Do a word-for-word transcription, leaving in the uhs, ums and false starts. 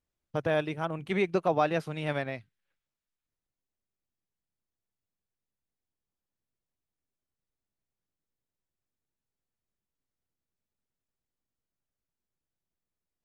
फतेह अली खान, उनकी भी एक दो कव्वालियां सुनी है मैंने।